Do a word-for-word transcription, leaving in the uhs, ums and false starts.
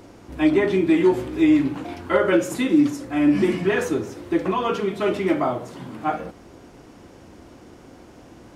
Engaging the youth in urban cities and big places. Technology we're talking about. Uh,